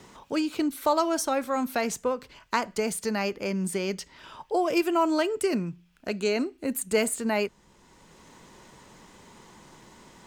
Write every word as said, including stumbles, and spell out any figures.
Or you can follow us over on Facebook at Destinate N Z, or even on LinkedIn. Again, it's Destinate